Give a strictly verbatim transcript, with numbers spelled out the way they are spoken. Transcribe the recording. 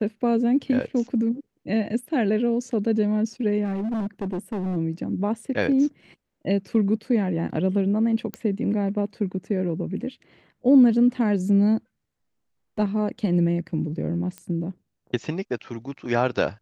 Sırf bazen keyifle Evet. okuduğum, eee, eserleri olsa da Cemal Süreyya'yı bu noktada savunamayacağım. Evet. Bahsettiğin, eee, Turgut Uyar, yani aralarından en çok sevdiğim galiba Turgut Uyar olabilir. Onların tarzını daha kendime yakın buluyorum aslında. Kesinlikle Turgut Uyar da